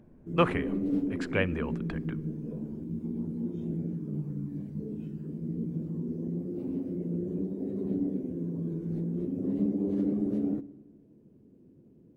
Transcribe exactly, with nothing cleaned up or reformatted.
"Look here," exclaimed the old detective.